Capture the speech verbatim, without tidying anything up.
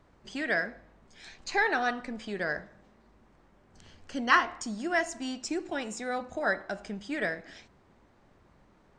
Computer. Turn on computer. Connect to U S B two point oh port of computer.